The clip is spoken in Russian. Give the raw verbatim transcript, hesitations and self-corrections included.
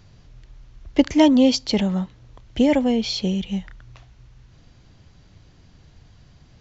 петля нестерова первая серия